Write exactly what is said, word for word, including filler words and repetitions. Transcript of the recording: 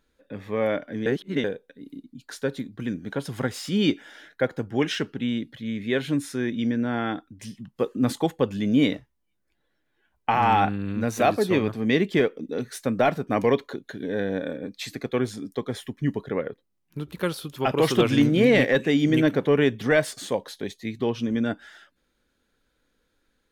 В Виаэре, и, кстати, блин, мне кажется, в России как-то больше при, приверженцы именно дл- носков подлиннее. А mm, на Западе, вот в Америке, стандарт это, наоборот, к, к, э, чисто которые только ступню покрывают. Ну, мне кажется, тут вопрос... А то, что даже длиннее, не, это именно не... которые dress socks, то есть их должен именно